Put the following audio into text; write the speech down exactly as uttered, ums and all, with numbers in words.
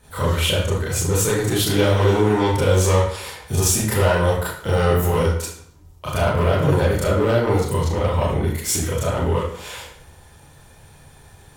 hallgassátok ezt a beszélgetést. Ugye, ahogy Lóri mondta, ez a, ez a szikrának uh, volt a táborában, a nyári táborában, ez volt már a harmadik szikratábor.